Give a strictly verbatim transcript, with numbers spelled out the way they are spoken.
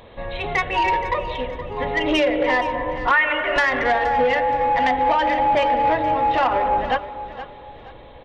She sent me here to fetch you. Listen here, Captain. I'm in command around here, and my squadron has taken personal charge.